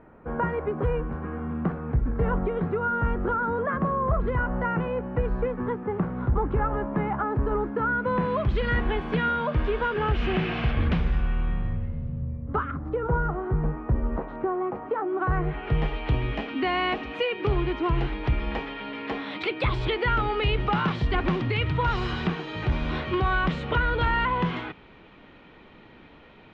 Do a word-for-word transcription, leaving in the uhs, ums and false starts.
Pas l'épicerie, c'est sûr que je dois être en amour. J'ai un tarif et je suis stressée. Mon cœur me fait un solo tambour. J'ai l'impression qu'il va me lâcher. Parce que moi, je collectionnerai des petits bouts de toi. Je les cacherai dans mes poches. J't'avoue des fois, moi je prendrai